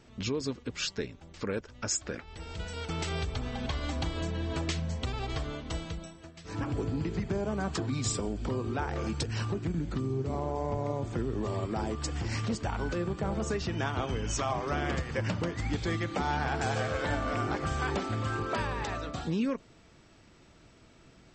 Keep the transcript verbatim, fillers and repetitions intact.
Джозеф Эпштейн, Фред Астер. Wouldn't it be better not to be so polite when you could offer a light? Just start a little conversation now, it's alright when you take it by. Нью-Йорк